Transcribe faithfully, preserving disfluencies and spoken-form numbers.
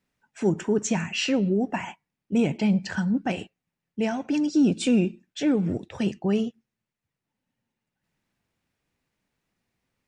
复出甲士五百，列阵城北，辽兵易聚，至武退归。